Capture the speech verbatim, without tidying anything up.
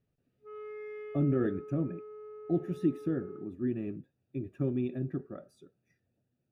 Under Inktomi, UltraSeek Server was renamed Inktomi Enterprise Search.